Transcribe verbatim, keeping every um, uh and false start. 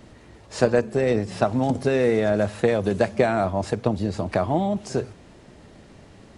Ça datait, ça remontait à l'affaire de Dakar en septembre mille neuf cent quarante.